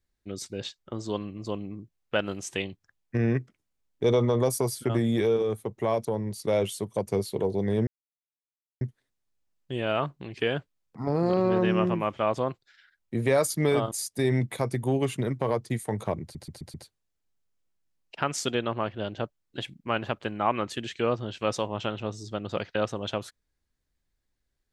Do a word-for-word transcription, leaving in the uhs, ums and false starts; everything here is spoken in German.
nützlich. Also so ein, so ein Balance-Ding. Mhm. Ja, dann, dann lass das für Ja. die, äh, für Platon slash Sokrates oder so nehmen. Ja, okay. Wir nehmen einfach Ähm, mal Platon. wie wär's mit Ah, dem kategorischen Imperativ von Kant? kannst du den nochmal erklären? Ich hab, ich meine, ich habe den Namen natürlich gehört und ich weiß auch wahrscheinlich, was es ist, wenn du es erklärst, aber ich habe es